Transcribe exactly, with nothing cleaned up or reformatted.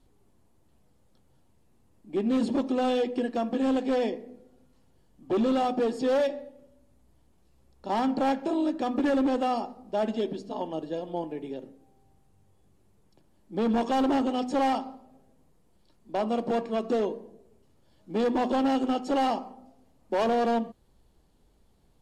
Guinness book లో ఎక్కిన కంపెనీలకే బిల్లులు ఆపేసి కాంట్రాక్టర్లని కంపెనీల మీద దాడి చేపిస్తా ఉన్నారు జగన్మోహన్ రెడ్డి గారు. మీ ముఖాలు మాకు నచ్చలా, బందర్ పోర్టు రద్దు. మీ ముఖం నాకు నచ్చలా, పోలవరం